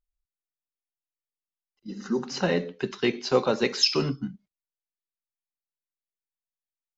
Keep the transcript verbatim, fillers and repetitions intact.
Die Flugzeit beträgt circa sechs Stunden.